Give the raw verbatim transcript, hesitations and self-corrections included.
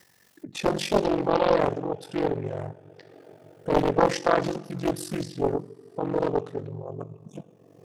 Çalışıyorum, bana yardım, oturuyorum ya. Böyle boş tacizlik videosu izliyorum. Onlara bakıyordum vallahi.